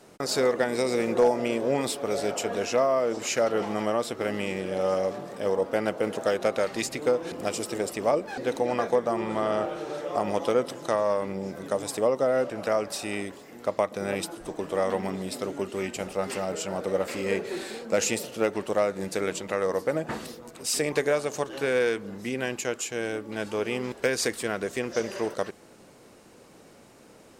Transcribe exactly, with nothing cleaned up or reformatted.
Se organizează din două mii unsprezece deja și are numeroase premii uh, europene pentru calitate artistică în acest festival. De comun acord am, uh, am hotărât ca, ca festivalul, care are printre alții ca partener Institutul Cultural Român, Ministerul Culturii, Centrul Național al Cinematografiei, dar și instituțiile culturale din țările centrale europene, se integrează foarte bine în ceea ce ne dorim pe secțiunea de film pentru